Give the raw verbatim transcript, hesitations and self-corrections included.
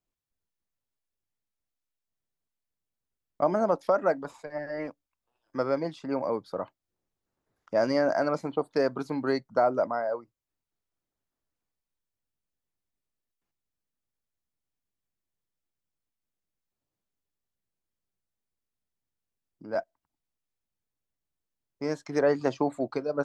اه، ما انا بتفرج بس يعني ما بعملش ليهم قوي بصراحه. يعني انا أنا مثلا شفت بريزون بريك ده، علق معايا قوي. لا، في ناس كتير قالت لي اشوفه وكده.